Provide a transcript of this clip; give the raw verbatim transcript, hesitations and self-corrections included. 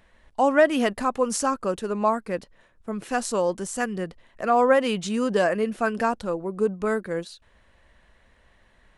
Already had Caponsacco to the market from Fesol descended, and already Giuda and Infangato were good burghers.